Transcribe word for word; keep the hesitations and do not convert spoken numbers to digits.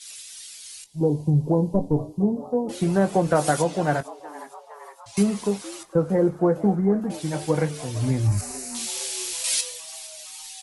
y el cincuenta por ciento China contraatacó con Arabia cinco, entonces él fue subiendo y China fue respondiendo.